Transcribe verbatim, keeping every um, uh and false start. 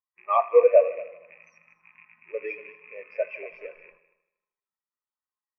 not go to heaven living in sexual sin.